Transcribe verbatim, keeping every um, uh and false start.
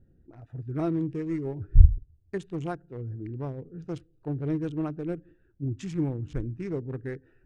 afortunadamente digo, estos actos de Bilbao, estas conferencias van a tener muchísimo sentido, porque